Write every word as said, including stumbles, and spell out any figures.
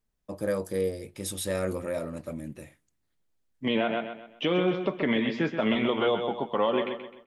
No creo que, que eso sea algo real, honestamente. Mira, yo esto que me dices también lo veo poco probable.